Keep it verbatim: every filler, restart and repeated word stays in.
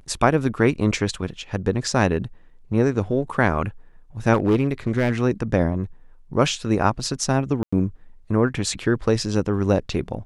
In spite of the great interest which had been excited, nearly the whole crowd, without waiting to congratulate the Baron, rushed to the opposite side of the room in order to secure places at the roulette table.